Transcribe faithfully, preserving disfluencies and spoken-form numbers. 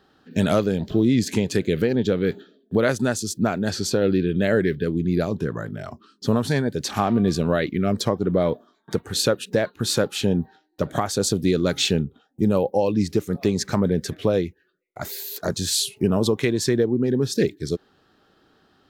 and other employees can't take advantage of it. Well, that's necess- not necessarily the narrative that we need out there right now. So when I'm saying that the timing isn't right, you know, I'm talking about the perception, that perception, the process of the election, you know, all these different things coming into play. I, I just, you know, it's okay to say that we made a mistake. It's a-